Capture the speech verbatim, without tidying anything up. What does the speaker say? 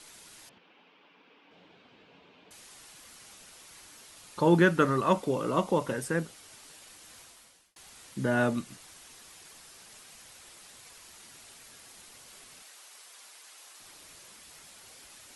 قوي جدا، الاقوى الاقوى كاسامي. ده